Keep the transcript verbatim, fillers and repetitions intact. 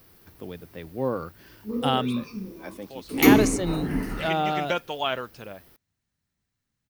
the way that they were. Um, I think Addison. You can, uh, you can bet the latter today.